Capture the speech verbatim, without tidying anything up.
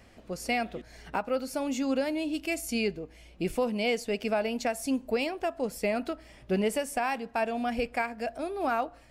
por cento a produção de urânio enriquecido e forneça o equivalente a cinquenta por cento do necessário para uma recarga anual